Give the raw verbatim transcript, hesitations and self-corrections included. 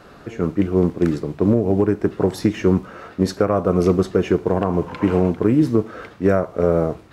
Пільговим проїздом. Тому говорити про всіх, що міська рада не забезпечує програми по пільговому проїзду, я